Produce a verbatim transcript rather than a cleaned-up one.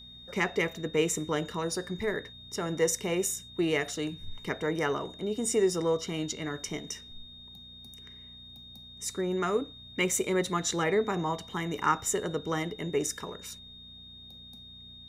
kept after the base and blend colors are compared. So in this case, we actually kept our yellow, and you can see there's a little change in our tint. Screen mode makes the image much lighter by multiplying the opposite of the blend and base colors.